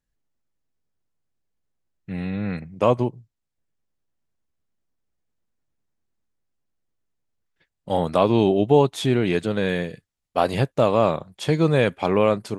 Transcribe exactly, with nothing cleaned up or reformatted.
음, 나도, 어, 나도 오버워치를 예전에 많이 했다가 최근에 발로란트로